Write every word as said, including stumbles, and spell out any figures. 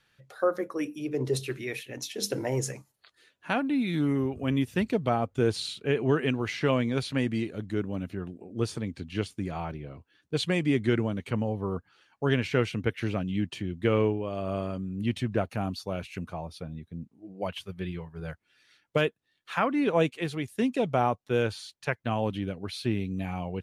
perfectly even distribution. It's just amazing. How do you, when you think about this, it, we're and we're showing, this may be a good one if you're listening to just the audio. This may be a good one to come over. We're going to show some pictures on YouTube. Go um, youtube.com slash Jim Collison. You can watch the video over there. But how do you, like, as we think about this technology that we're seeing now, which